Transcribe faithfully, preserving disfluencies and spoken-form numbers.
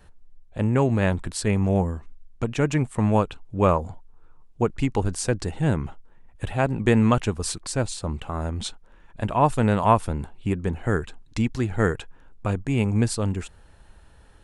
and no man could say more, but judging from what, well, what people had said to him, it hadn't been much of a success sometimes, and often and often he had been hurt, deeply hurt, by being misunderstood.